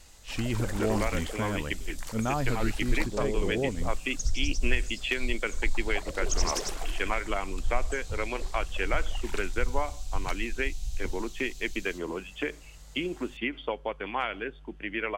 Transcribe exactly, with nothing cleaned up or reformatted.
She had warned me fairly, and I had refused to take the warning. A fi ineficient din perspectivă educațională. Scenariile anunțate rămân aceleași sub rezerva analizei evoluției epidemiologice, inclusiv sau poate mai ales cu privire la